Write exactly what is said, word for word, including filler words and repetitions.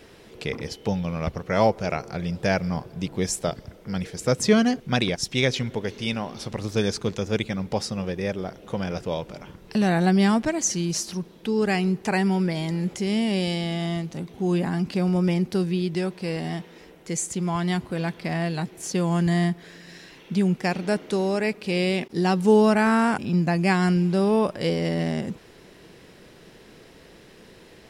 che espongono la propria opera all'interno di questa manifestazione. Maria, spiegaci un pochettino, soprattutto agli ascoltatori che non possono vederla, com'è la tua opera. Allora, la mia opera si struttura in tre momenti, e, tra cui anche un momento video che testimonia quella che è l'azione di un cardatore che lavora indagando e